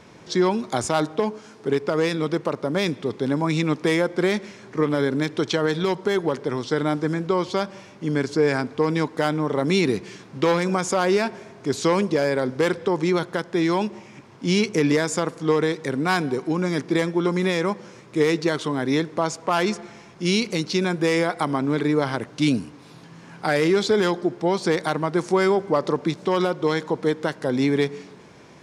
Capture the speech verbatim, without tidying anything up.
Asalto, pero esta vez en los departamentos. Tenemos en Jinotega tres, Ronald Ernesto Chávez López, Walter José Hernández Mendoza y Mercedes Antonio Cano Ramírez. Dos en Masaya, que son Yader Alberto Vivas Castellón y Eliazar Flores Hernández. Uno en el Triángulo Minero, que es Jackson Ariel Paz Pais, y en Chinandega a Manuel Rivas Jarquín. A ellos se les ocupó seis armas de fuego, cuatro pistolas, dos escopetas calibre